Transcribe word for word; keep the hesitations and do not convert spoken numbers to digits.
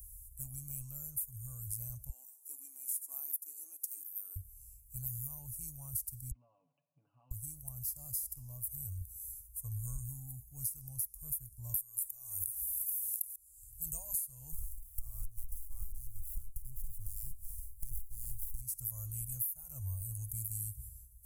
that we may learn from her example, that we may strive to imitate her in how he wants to be loved, in how he wants us to love him from her who was the most perfect lover of God. And also, uh, next Friday, the thirteenth of May, is the Feast of Our Lady of Fatima. It will be the